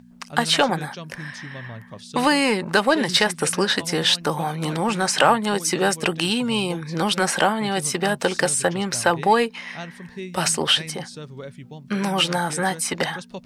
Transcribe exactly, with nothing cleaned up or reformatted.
О чем она? Вы довольно часто слышите, что не нужно сравнивать себя с другими, нужно сравнивать себя только с самим собой. Послушайте, нужно знать себя.